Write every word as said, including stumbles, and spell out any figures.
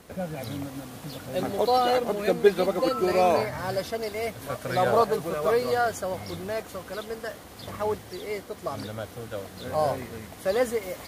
المطهر مهم جدا علشان الايه الامراض الفطريه سواء كوناك سواء كلام من ده تحاول ايه تطلع منه اه فلازم